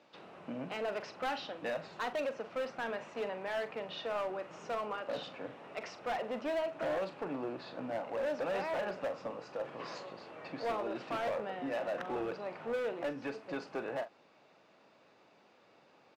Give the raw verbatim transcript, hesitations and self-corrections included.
mm-hmm. and of expression. Yes. I think it's the first time I see an American show with so much express. Did you like that? Yeah, it was pretty loose in that way. But I just, I just thought some of the stuff was just too well, silly. Well, the five men. Yeah, that blew it. Like really. And just, just did it happen.